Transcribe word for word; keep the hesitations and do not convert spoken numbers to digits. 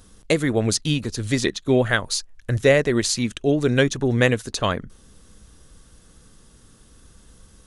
Everyone was eager to visit Gore House, and there they received all the notable men of the time.